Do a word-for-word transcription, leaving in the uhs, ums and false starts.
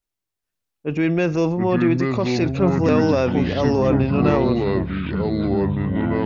Rydw i'n meddwl fy mod i wedi colli'r cyfle olaf i alw arnyn nhw nawr.